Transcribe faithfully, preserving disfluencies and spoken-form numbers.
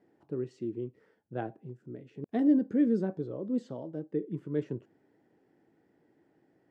after receiving that information. And in the previous episode, we saw that the information